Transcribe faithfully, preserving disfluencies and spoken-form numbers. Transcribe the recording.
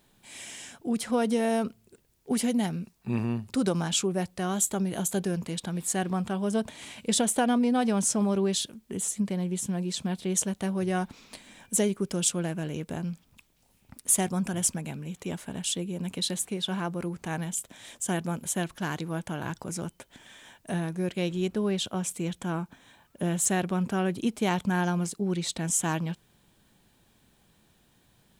Úgyhogy, úgyhogy nem. Uh-huh. Tudomásul vette azt, ami, azt a döntést, amit Szerbantal hozott. És aztán, ami nagyon szomorú, és szintén egy viszonylag ismert részlete, hogy a, az egyik utolsó levelében Szerbantal ezt megemlíti a feleségének, és ezt és a háború után ezt Szerban, Szerb Klárival találkozott Görgei Guido, és azt írta Szerbantal, hogy itt járt nálam az Úristen szárnya